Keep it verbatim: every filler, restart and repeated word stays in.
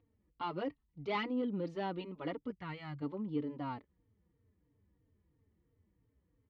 அவர் Daniel மிர்சாவின் வளர்ப்பு தாயாகவும் இருந்தார்.